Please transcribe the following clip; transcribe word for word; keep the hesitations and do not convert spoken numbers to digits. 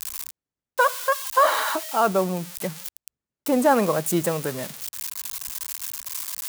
아, 너무 웃겨. 괜찮은 것 같지, 이 정도면?